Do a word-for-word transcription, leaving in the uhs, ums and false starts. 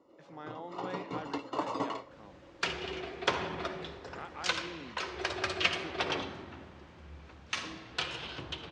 if my own way, I regret the outcome. I, I need